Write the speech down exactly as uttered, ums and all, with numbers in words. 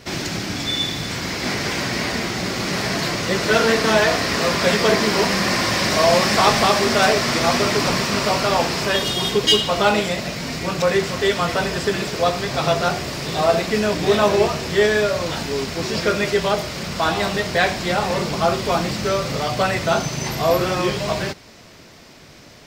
एक डर रहता है कहीं पर भी हो और साफ साफ होता है। यहाँ पर तो कमिश्नर साहब का ऑफिस है, उसको तो कुछ पता नहीं है, वो बड़े छोटे मानता नहीं, जैसे मैंने शुरुआत में कहा था। आ, लेकिन वो ना हो, ये कोशिश करने के बाद पानी हमने पैक किया और बाहर उसको आने का रास्ता नहीं था और अपने